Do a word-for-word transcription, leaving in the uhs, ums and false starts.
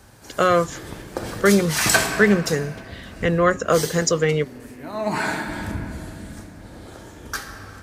of Brigham, Brighamton and north of the Pennsylvania. There we go.